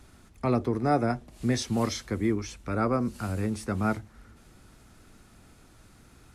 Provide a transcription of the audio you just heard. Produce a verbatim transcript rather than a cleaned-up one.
A la tornada, més morts que vius, paràvem a Arenys de Mar.